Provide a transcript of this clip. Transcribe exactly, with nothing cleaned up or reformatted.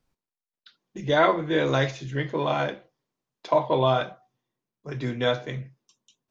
The guy over there likes to drink a lot, talk a lot, but do nothing.